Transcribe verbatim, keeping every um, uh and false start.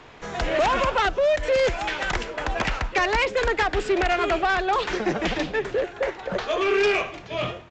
Ω, παπούτσις! Καλέστε με κάπου σήμερα να το βάλω.